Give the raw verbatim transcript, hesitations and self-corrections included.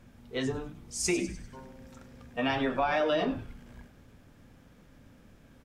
is in C. And on your violin,